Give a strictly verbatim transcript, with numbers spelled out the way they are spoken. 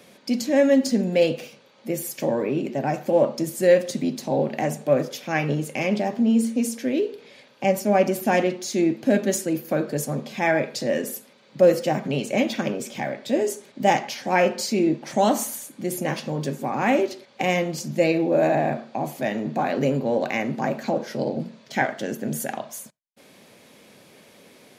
Determined to make this story that I thought deserved to be told as both Chinese and Japanese history, and so I decided to purposely focus on characters, both Japanese and Chinese characters, that tried to cross this national divide, and they were often bilingual and bicultural characters themselves.